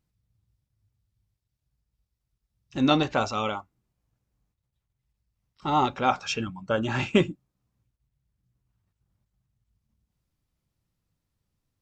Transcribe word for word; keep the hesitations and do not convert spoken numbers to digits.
¿En dónde estás ahora? Ah, claro, está lleno de montañas ahí.